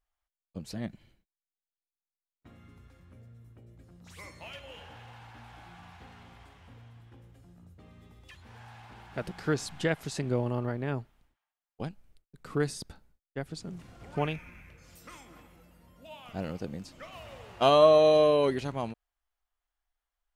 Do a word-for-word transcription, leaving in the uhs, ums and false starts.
That's what I'm saying. Got the crisp Jefferson going on right now. What? The crisp Jefferson? twenty? I don't know what that means. Oh, you're talking about...